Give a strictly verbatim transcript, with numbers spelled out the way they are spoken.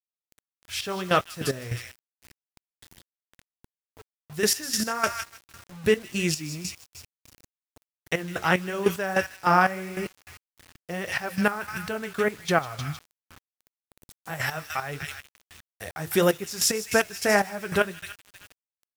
showing up today. This has not been easy, and I know that I have not done a great job. I have, I, I feel like it's a safe bet to say I haven't done